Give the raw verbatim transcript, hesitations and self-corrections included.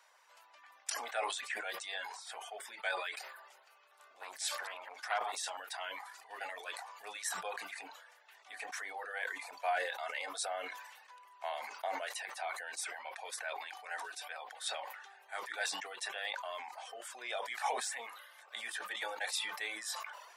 we thought it was a cute idea, and so hopefully by like late spring and probably summertime, we're gonna like release the book, and you can you can pre-order it or you can buy it on Amazon. Um, on my TikTok or Instagram, I'll post that link whenever it's available. So I hope you guys enjoyed today. Um, hopefully I'll be posting a YouTube video in the next few days.